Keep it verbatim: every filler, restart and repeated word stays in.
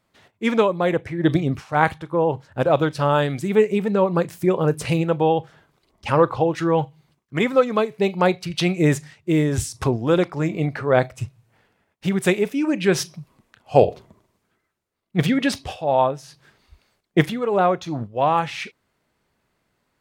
Even though it might appear to be impractical at other times, even, even though it might feel unattainable, countercultural, I mean, even though you might think my teaching is, is politically incorrect, he would say, if you would just hold, if you would just pause, if you would allow it to wash